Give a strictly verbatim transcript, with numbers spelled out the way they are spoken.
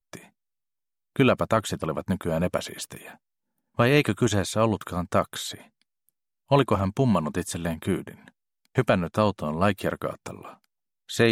Kylläpä taksit olivat nykyään epäsiistejä. Vai eikö kyseessä ollutkaan taksi? Oliko hän pummannut itselleen kyydin? Hypännyt autoon Laikjargaatalla?